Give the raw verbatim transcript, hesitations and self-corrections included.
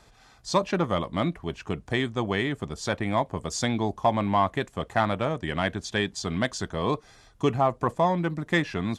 Such a development, which could pave the way for the setting up of a single common market for Canada, the United States, and Mexico, could have profound implications